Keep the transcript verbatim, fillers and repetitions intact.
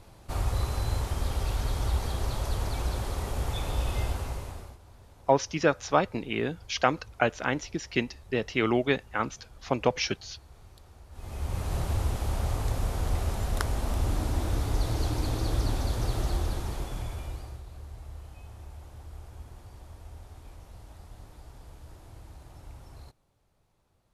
Aus dieser zweiten Ehe stammt als einziges Kind der Theologe Ernst von Dobschütz.